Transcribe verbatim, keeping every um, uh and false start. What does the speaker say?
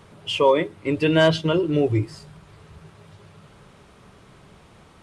Showing international movies.